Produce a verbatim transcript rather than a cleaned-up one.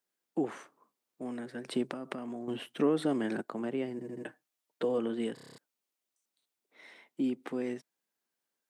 Uf, una salchipapa monstruosa me la comería en todos los días. Y pues